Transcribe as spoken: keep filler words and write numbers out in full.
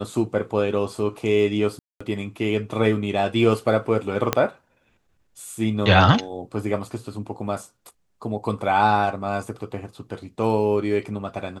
súper poderoso que Dios no tienen que reunir a Dios para poderlo derrotar, ¿Ya? sino pues digamos que esto es un poco más como contra armas, de proteger su territorio, de que no mataran